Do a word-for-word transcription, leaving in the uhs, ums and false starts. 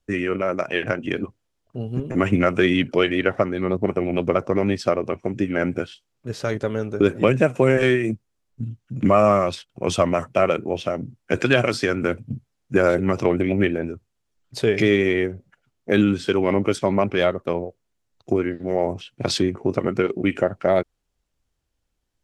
se dio la, la era del hielo. Ujú. Imagínate y poder ir expandiéndonos por todo el mundo para colonizar otros continentes. Exactamente. Y- Después ya fue más, o sea, más tarde, o sea, esto ya es reciente, ya en nuestros últimos milenios, sí, que el ser humano empezó a mapear todo. Pudimos así justamente ubicar cada